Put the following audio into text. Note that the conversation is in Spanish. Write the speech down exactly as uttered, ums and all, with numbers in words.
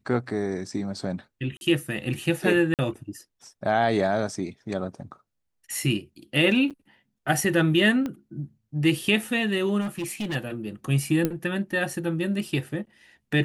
Creo que sí me suena. El jefe, el jefe Sí. de The Office. Ah, ya, sí, ya lo tengo. Sí, él hace también de jefe de una oficina también. Coincidentemente hace también de jefe,